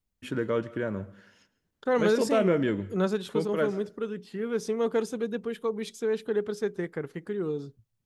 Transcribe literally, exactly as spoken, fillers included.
bicho legal de criar, não. Cara, Mas mas então tá, meu assim, amigo. nossa Vamos discussão pra foi essa. muito produtiva, assim, mas eu quero saber depois qual bicho que você vai escolher pra C T, cara. Fiquei curioso.